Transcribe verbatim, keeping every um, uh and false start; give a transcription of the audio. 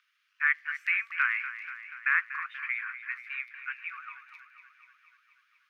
At the same time, Bank Austria received a new loan.